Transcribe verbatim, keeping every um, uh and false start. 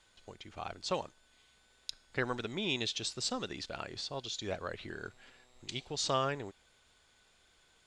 zero point two five, and so on. Okay, remember the mean is just the sum of these values, so I'll just do that right here. An equal sign, and